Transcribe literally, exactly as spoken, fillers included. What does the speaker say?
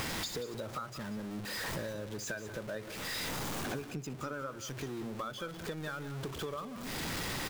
ودافعتي عن الرسالة تبعك. هل كنتي مقررة بشكل مباشر تكملي على الدكتوراه؟